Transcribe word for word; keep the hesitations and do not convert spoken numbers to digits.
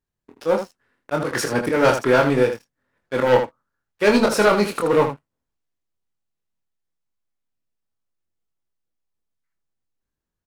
tanto que se metieron a las pirámides. Pero, ¿qué vino a hacer a México, bro?